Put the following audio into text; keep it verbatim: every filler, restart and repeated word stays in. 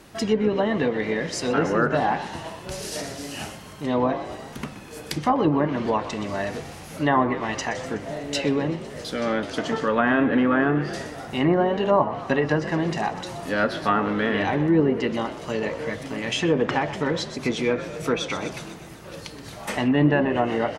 To give you a land over here, so this is that. You know what? You probably wouldn't have blocked anyway, but now I'll get my attack for two in. So I'm switching for a land, any land? Any land at all, but it does come in tapped. Yeah, that's fine with me. Yeah, I really did not play that correctly. I should have attacked first because you have first strike, and then done it on your